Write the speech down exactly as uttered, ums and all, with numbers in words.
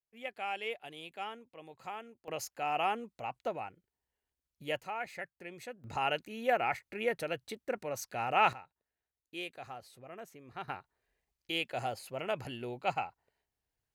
कार्यकाले अनेकान् प्रमुखान् पुरस्कारान् प्राप्तवान्, यथा षड्त्रिंशत् भारतीयराष्ट्रियचलच्चित्रपुरस्काराः, एकः स्वर्णसिंहः, एकः स्वर्णभल्लूकः,